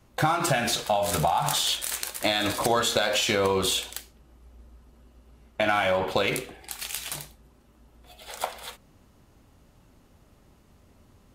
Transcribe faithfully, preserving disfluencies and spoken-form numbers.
contents of the box, and of course that shows an I O plate,